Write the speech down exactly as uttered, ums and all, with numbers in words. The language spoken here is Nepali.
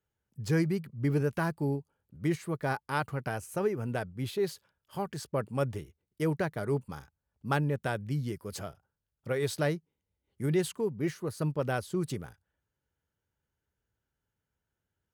जैविक विविधताको विश्वका आठवटा सबैभन्दा विशेष हटस्पटमध्ये एउटाका रूपमा मान्यता दिइएको छ र यसलाई युनेस्को विश्व सम्पदा सूचीमा